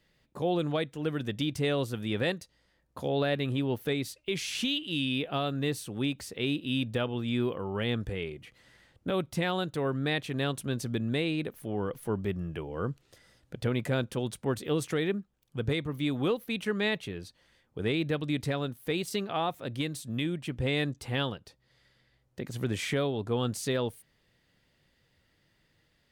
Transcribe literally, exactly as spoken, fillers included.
Cole and White delivered the details of the event, Cole adding he will face Ishii on this week's A E W Rampage. No talent or match announcements have been made for Forbidden Door, but Tony Khan told Sports Illustrated the pay-per-view will feature matches with A E W talent facing off against New Japan talent. Tickets for the show will go on sale